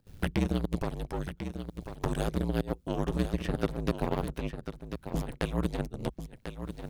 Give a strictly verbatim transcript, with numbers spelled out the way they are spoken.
കിട്ടിയതാണെന്ന് പറഞ്ഞപ്പോൾ പുരാതനമായ ഓടുവെള്ള ക്ഷേത്രത്തിന്റെ കവാടത്തിൽ ക്ഷേത്രത്തിന്റെ കവാടലോട് ഞാൻ നിന്നു ക്ഷേത്രലോട് ഞാൻ